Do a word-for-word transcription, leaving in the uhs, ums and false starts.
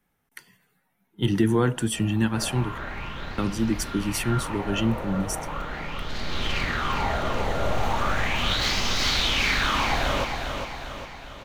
Il dévoile toute une génération de interdits d'exposition sous le régime communiste.